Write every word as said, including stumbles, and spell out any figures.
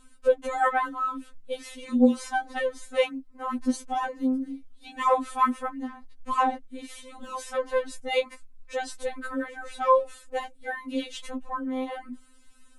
But you're my love, if you will sometimes think, not despondingly, you know, far from that. But if you will sometimes think, just to encourage yourself, that you're engaged to a poor man,